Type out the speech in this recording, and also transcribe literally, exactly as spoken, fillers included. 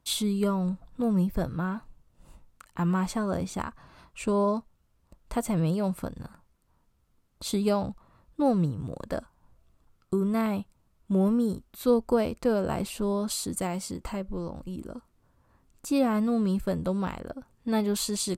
是用糯米粉吗？阿嬷笑了一下，说她才没用粉呢，是用糯米磨的。无奈磨米做柜对我来说实在是太不容易了。既然糯米粉都买了，那就试试